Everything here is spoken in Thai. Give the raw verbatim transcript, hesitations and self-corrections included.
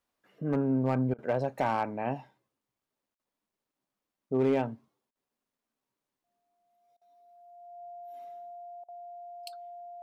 มันวันหยุดราชการนะ รู้หรือยัง